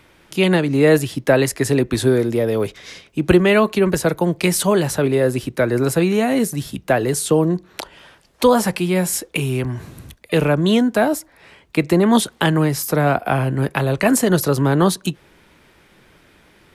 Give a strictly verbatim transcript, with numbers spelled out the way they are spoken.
Aquí en Habilidades Digitales, que es el episodio del día de hoy. Y primero quiero empezar con qué son las habilidades digitales. Las habilidades digitales son todas aquellas eh, herramientas que tenemos a nuestra, a, al alcance de nuestras manos y